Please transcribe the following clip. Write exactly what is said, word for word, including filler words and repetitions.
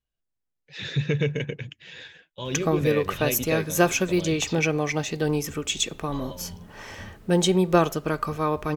O, W wielu kwestiach zawsze wiedzieliśmy, że można się do niej zwrócić o pomoc. Będzie mi bardzo brakowało pani